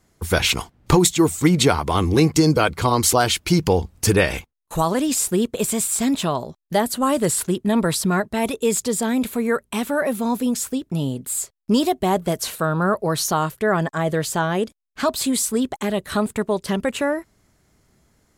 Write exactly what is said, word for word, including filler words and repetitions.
professional. Post your free job on linkedin dot com slash people today. Quality sleep is essential. That's why the Sleep Number Smart Bed is designed for your ever-evolving sleep needs. Need a bed that's firmer or softer on either side? Helps you sleep at a comfortable temperature?